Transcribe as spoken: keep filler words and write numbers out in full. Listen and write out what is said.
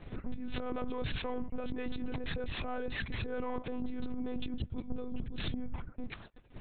visando a adoção das medidas necessárias que serão atendidas no medida do possível.